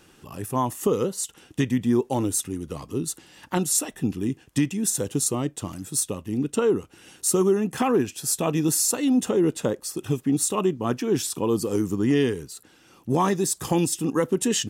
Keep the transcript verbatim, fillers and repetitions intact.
life are, first, did you deal honestly with others? And secondly, did you set aside time for studying the Torah? So we're encouraged to study the same Torah texts that have been studied by Jewish scholars over the years. Why this constant repetition?